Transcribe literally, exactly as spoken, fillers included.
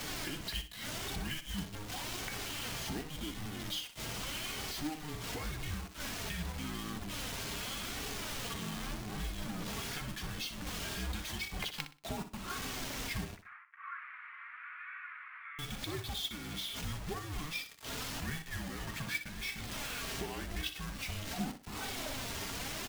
Ethic review from the from a value in the uh, entrance. It was Mister Corbin. The title says The Wireless Radio Amateur Station by Mister G. Corbin.